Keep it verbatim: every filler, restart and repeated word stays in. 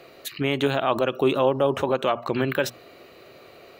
इसमें जो है अगर कोई और डाउट होगा तो आप कमेंट कर